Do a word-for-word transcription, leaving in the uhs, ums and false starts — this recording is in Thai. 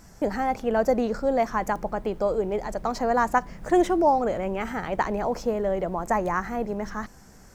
ถึงห้านาทีแล้วจะดีขึ้นเลยค่ะจากปกติตัวอื่นนี่อาจจะต้องใช้เวลาสักครึ่งชั่วโมงหรืออะไรเงี้ยหายแต่อันนี้โอเคเลยเดี๋ยวหมอจ่ายยาให้ดีไหมคะ